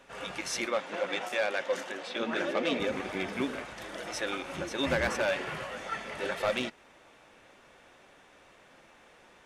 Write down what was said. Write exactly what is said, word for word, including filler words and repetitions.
y que sirva justamente a la contención de la familia, porque el club es el, la segunda casa de, de la familia.